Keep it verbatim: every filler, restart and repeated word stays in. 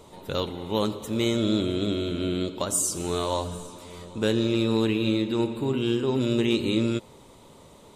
فرت من قسورة بل يريد كل امرئ